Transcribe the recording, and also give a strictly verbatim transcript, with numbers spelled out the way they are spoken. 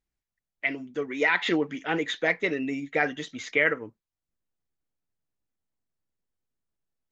and the reaction would be unexpected, and these guys would just be scared of him.